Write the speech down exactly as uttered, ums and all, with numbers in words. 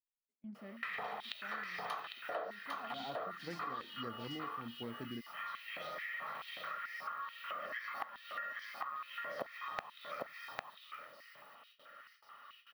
Une seule. Ça, euh, après, c'est vrai qu'il y, y a vraiment, enfin, pour la fête de la...